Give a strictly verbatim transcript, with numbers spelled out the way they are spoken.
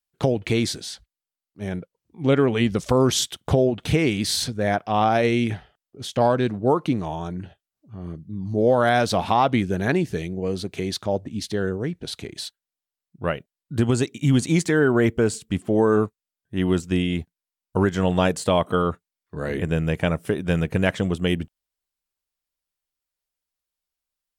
cold cases. And literally the first cold case that I started working on uh, more as a hobby than anything was a case called the East Area Rapist case. Right. Did, was it, he was East Area Rapist before he was the original Night Stalker. Right. And then they kind of, then the connection was made.